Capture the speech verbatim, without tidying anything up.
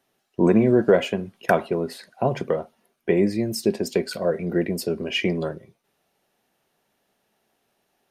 Linear regression, calculus, algebra, Bayesian statistics are ingredients of machine learning.